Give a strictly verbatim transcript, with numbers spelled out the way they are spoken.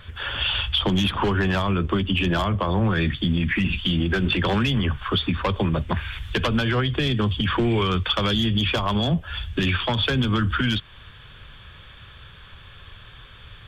son discours général, politique générale, pardon, et qui, et puis qui donne ses grandes lignes. Il faut, il faut attendre maintenant. Il n'y a pas de majorité, donc il faut euh, travailler différemment. Les Français ne veulent plus de